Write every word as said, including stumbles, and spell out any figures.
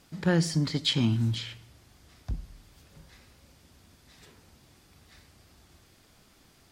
person to change.